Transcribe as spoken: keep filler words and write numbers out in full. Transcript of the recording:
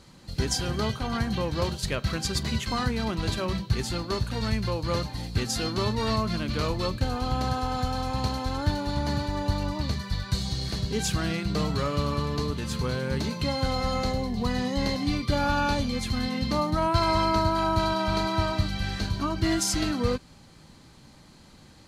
It's a road called Rainbow Road. It's got Princess Peach, Mario, and the Toad. It's a road called Rainbow Road. It's a road we're all gonna go. We'll go. It's Rainbow Road. It's where you go when you die. It's Rainbow Road. I'll miss you.